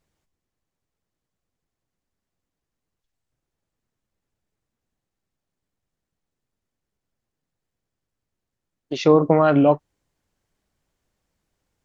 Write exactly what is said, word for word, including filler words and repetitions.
Kishore Kumar lock.